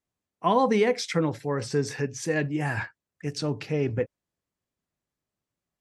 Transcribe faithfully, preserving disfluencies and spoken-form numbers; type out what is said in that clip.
all the external forces had said, yeah, it's okay, but